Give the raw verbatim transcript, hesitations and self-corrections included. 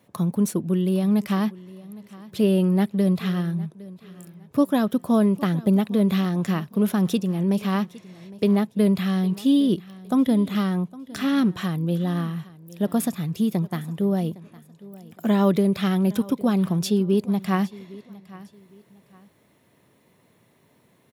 ของคุณสุบุญเลี้ยงนะคะเพลงนักเดินทางพวกเราทุกคนต่างเป็นนักเดินทางค่ะคุณผู้ฟังคิดอย่างนั้นไหมคะเป็นนักเดินทางที่ต้องเดินทางข้ามผ่านเวลาแล้วก็สถานที่ต่างๆด้วยเราเดินทางในทุกๆวันของชีวิตนะคะ